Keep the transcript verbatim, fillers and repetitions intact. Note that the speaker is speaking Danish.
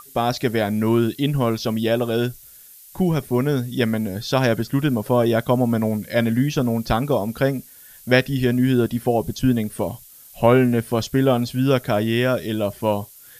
bare skal være noget indhold, som I allerede kunne have fundet, jamen så har jeg besluttet mig for, at jeg kommer med nogle analyser, nogle tanker omkring, hvad de her nyheder de får betydning for holdene, for spillerens videre karriere, eller for